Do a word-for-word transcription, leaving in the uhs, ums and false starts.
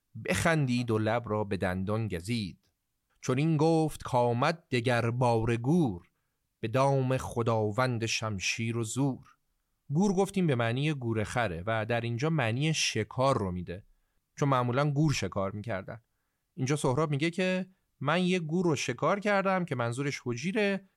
بخندید و لب را به دندان گزید. چون این گفت کامد دگر بار گور، به دام خداوند شمشیر و زور. گور گفتیم به معنی گورخره و در اینجا معنی شکار رو میده، چون معمولا گور شکار میکردن. اینجا سهراب میگه که من یه گور رو شکار کردم که منظورش هجیره